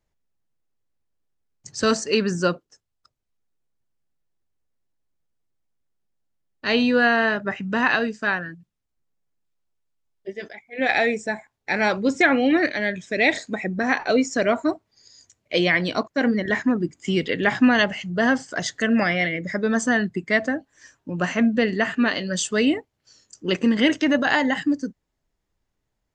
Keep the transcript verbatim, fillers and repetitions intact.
صوص ايه بالظبط؟ ايوه بحبها قوي فعلا. بتبقى حلوة قوي صح. انا بصي عموما انا الفراخ بحبها قوي الصراحة، يعني اكتر من اللحمة بكتير. اللحمة انا بحبها في اشكال معينة، يعني بحب مثلا البيكاتا وبحب اللحمة المشوية، لكن غير كده بقى لحمة